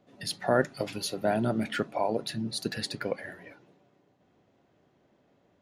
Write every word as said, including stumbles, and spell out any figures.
is part of the Savannah Metropolitan Statistical Area.